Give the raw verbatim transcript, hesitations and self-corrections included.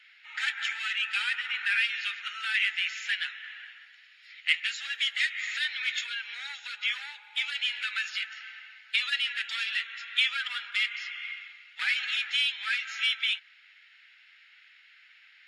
God, you are regarded in the eyes of Allah as a sinner. And this will be that sin which will move with you even in the masjid, even in the toilet, even on bed, while eating, while sleeping.